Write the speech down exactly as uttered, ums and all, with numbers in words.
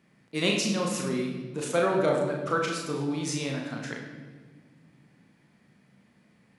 In eighteen oh three, the federal government purchased the Louisiana Country.